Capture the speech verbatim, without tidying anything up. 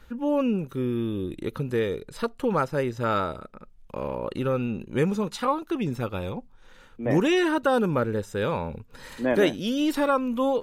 일본 그 예컨대 사토 마사이사 어, 이런 외무성 차관급 인사가요. 네. 무례하다는 말을 했어요. 네네. 그러니까 이 사람도